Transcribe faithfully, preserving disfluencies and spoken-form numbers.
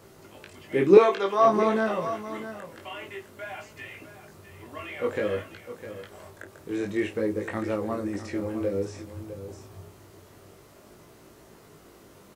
They blew up the bomb. Oh no. Okay. Okay. There's a douchebag that comes out one of these two windows.